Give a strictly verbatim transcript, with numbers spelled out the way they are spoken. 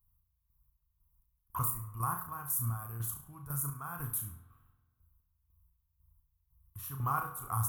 Because if Black Lives Matters, who does it matter to? It should matter to us